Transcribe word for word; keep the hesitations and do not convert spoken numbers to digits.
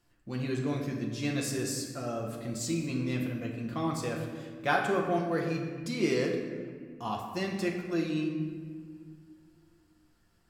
when he was going through the genesis of conceiving the infinite making concept, got to a point where he did authentically